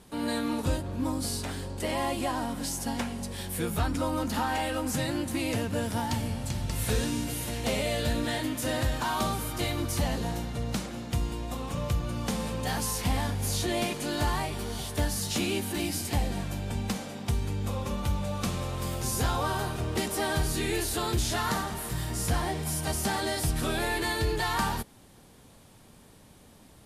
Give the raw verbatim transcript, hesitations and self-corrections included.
Im Rhythmus der Jahreszeit, für Wandlung und Heilung sind wir bereit. Fünf Elemente auf dem Teller, das Herz schlägt leicht, das Qi fließt heller. Sauer, bitter, süß und scharf, Salz, das alles krönen darf.